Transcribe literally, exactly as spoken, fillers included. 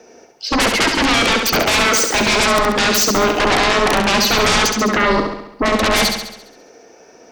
He matriculated to Addis Ababa University and earned a bachelor's degree.